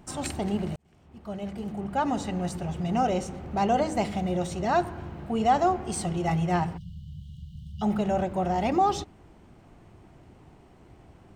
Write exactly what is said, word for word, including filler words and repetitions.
sostenible y con el que inculcamos en nuestros menores valores de generosidad, cuidado y solidaridad. Aunque lo recordaremos